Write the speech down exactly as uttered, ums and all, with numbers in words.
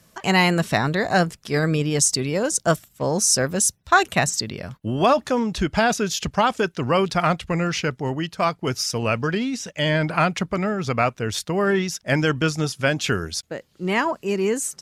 And I am the founder of Gear Media Studios, a full-service podcast studio. Welcome to Passage to Profit, the road to entrepreneurship, where we talk with celebrities and entrepreneurs about their stories and their business ventures. But now it is